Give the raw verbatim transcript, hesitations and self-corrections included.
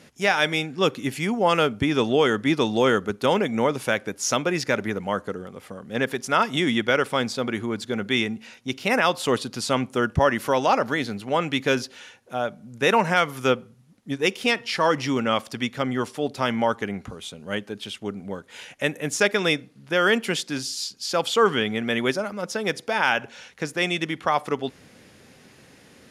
Yeah, I mean, look, if you want to be the lawyer, be the lawyer, but don't ignore the fact that somebody's got to be the marketer in the firm. And if it's not you, you better find somebody who it's going to be. And you can't outsource it to some third party for a lot of reasons. One, because uh, they don't have the They can't charge you enough to become your full-time marketing person, right? That just wouldn't work. And and secondly, their interest is self-serving in many ways. And I'm not saying it's bad, because they need to be profitable.